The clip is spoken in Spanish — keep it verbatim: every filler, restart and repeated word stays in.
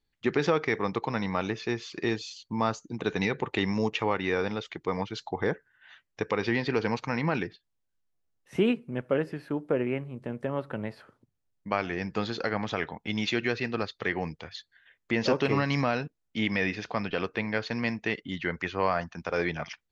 Yo pensaba que de pronto con animales es, es más entretenido porque hay mucha variedad en las que podemos escoger. ¿Te parece bien si lo hacemos con animales? Sí, me parece súper bien. Intentemos con eso. Vale, entonces hagamos algo. Inicio yo haciendo las preguntas. Piensa tú Ok, en un animal y me dices cuando ya lo tengas en mente y yo empiezo a intentar adivinarlo.